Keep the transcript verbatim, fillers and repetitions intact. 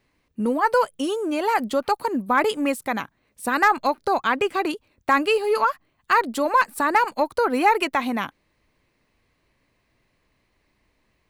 ᱱᱚᱶᱟ ᱫᱚ ᱤᱧ ᱧᱮᱞᱟᱜ ᱡᱚᱛᱚᱠᱷᱚᱱ ᱵᱟᱹᱲᱤᱡ ᱢᱮᱥ ᱠᱟᱱᱟ ᱾ ᱥᱟᱱᱟᱢ ᱚᱠᱛᱚ ᱟᱹᱰᱤ ᱜᱷᱟᱹᱲᱤᱡ ᱛᱟᱸᱜᱤᱭ ᱦᱩᱭᱩᱜᱼᱟ, ᱟᱨ ᱡᱚᱢᱟᱜ ᱥᱟᱱᱟᱢ ᱚᱠᱛᱚ ᱨᱮᱭᱟᱲ ᱜᱮ ᱛᱟᱦᱮᱱᱟ ᱾